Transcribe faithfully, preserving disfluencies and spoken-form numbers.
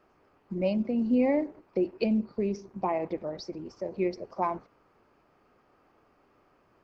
Main thing here, they increase biodiversity. So here's the clown